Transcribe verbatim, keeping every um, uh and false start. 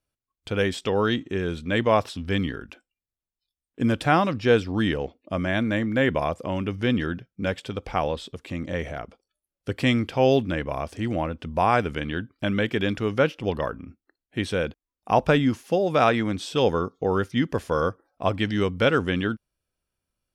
Today's story is Naboth's Vineyard. In the town of Jezreel, a man named Naboth owned a vineyard next to the palace of King Ahab. The king told Naboth he wanted to buy the vineyard and make it into a vegetable garden. He said, "I'll pay you full value in silver, or if you prefer, I'll give you a better vineyard."